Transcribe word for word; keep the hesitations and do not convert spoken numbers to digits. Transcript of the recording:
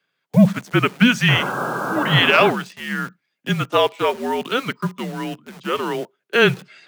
Whew, it's been a busy forty-eight hours here in the Top Shot world and the crypto world in general. And